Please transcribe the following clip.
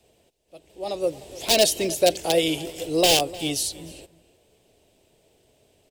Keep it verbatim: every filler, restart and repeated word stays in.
But one of the finest things that I love is